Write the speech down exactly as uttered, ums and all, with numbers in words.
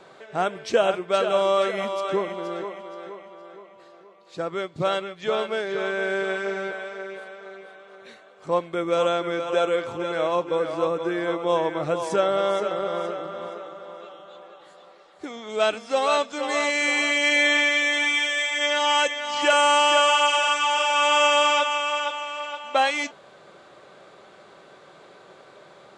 هم کربلاییت کنه. شب پنجمه خوام ببرم در خونه آقازاده امام حسن. ورزاق می عجب